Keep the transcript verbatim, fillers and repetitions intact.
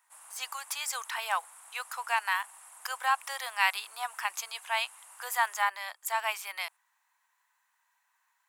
जिगुथि जौथायाव यक्षगानआ गोब्राब दोरोङारि नेमखान्थिनिफ्राय गोजान जानो जागायजेनो।